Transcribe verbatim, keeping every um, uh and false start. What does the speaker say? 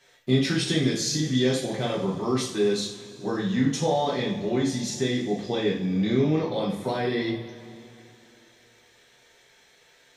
Interesting that C B S will kind of reverse this, where Utah and Boise State will play at noon on Friday